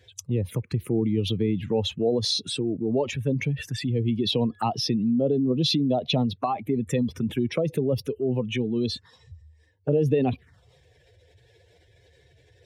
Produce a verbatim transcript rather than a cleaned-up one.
Yeah, thirty-four years of age, Ross Wallace. So we'll watch with interest to see how he gets on at St Mirren. We're just seeing that chance back. David Templeton through, tries to lift it over Joe Lewis. There is then a